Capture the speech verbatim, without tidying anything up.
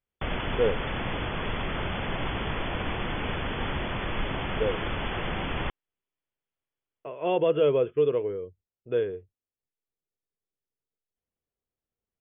네. 네. 아, 아, 맞아요, 맞아요. 그러더라고요. 네.